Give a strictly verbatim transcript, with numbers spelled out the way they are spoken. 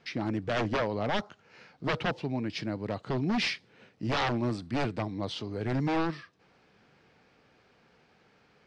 yani belge olarak ve toplumun içine bırakılmış, yalnız bir damla su verilmiyor.